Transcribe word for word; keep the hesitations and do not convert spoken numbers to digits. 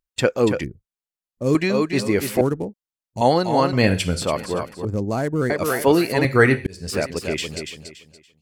to Odoo. Odoo, Odoo is the affordable, all-in-one management software with a library of fully integrated business applications.